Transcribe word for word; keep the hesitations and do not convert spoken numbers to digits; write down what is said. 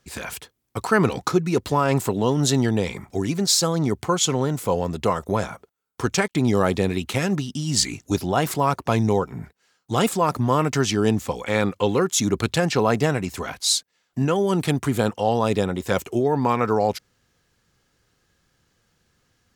theft. A criminal could be applying for loans in your name or even selling your personal info on the dark web. Protecting your identity can be easy with LifeLock by Norton. LifeLock monitors your info and alerts you to potential identity threats. No one can prevent all identity theft or monitor all